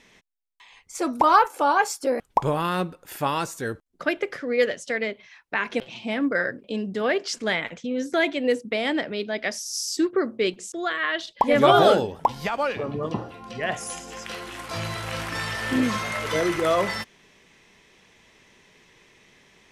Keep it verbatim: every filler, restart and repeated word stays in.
So Bob Foster. Bob Foster. Quite the career that started back in Hamburg in Deutschland. He was like in this band that made like a super big splash. Jawohl. Jawohl. Yes. There we go.